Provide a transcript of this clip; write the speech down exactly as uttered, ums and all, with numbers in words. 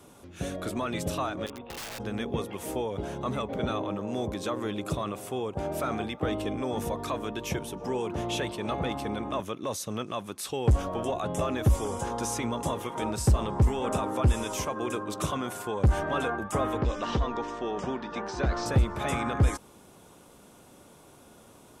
Cause money's tight, maybe than it was before. I'm helping out on a mortgage I really can't afford. Family breaking north, I covered the trips abroad. Shaking, I'm making another loss on another tour. But what I done it for? To see my mother in the sun abroad. I run in the trouble that was coming for. My little brother got the hunger for all the exact same pain that makes